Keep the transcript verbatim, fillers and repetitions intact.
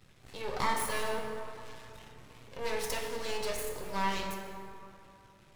You also, and there's definitely just lines